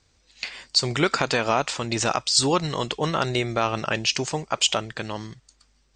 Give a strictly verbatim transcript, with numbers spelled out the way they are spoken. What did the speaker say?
Zum Glück hat der Rat von dieser absurden und unannehmbaren Einstufung Abstand genommen.